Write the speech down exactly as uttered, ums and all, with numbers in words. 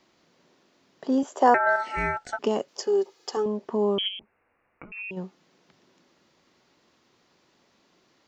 Please tell me how to get to Tung Po Avenue.